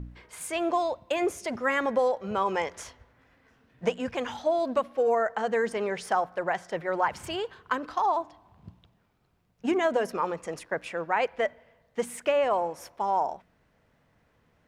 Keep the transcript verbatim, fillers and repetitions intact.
single Instagrammable moment that you can hold before others and yourself the rest of your life. See, I'm called. You know those moments in Scripture, right? That the scales fall.